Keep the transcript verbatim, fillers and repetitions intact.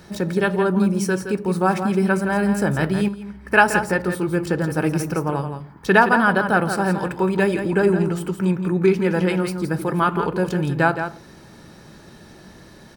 přebírat volební výsledky po zvláštní vyhrazené lince médiím, která se k této službě předem zaregistrovala. Předávaná data rozsahem odpovídají údajům dostupným průběžně veřejnosti ve formátu otevřených dat,